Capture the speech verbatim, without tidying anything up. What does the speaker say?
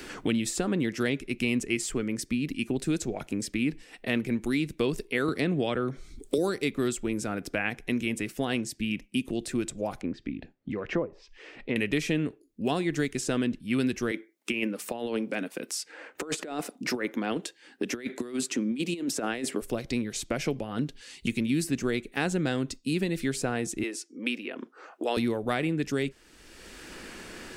When you summon your drake, it gains a swimming speed equal to its walking speed and can breathe both air and water, or it grows wings on its back and gains a flying speed equal to its walking speed. Your choice. In addition, while your drake is summoned, you and the drake gain the following benefits. First off, Drake Mount. The drake grows to medium size, reflecting your special bond. You can use the drake as a mount even if your size is medium. While you are riding the drake,